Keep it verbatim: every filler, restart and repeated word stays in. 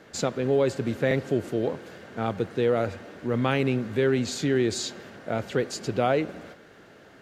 Something always to be thankful for, uh, but there are remaining very serious uh, threats today.